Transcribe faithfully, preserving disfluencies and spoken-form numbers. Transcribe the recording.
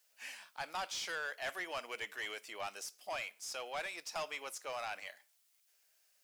I'm not sure everyone would agree with you on this point, so why don't you tell me what's going on here?